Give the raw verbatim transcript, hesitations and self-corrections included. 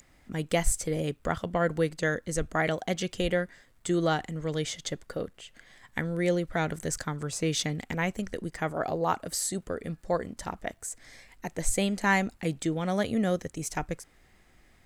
My guest today, Bracha Bard-Wigder, is a bridal educator, doula, and relationship coach. I'm really proud of this conversation, and I think that we cover a lot of super important topics. At the same time, I do want to let you know that these topics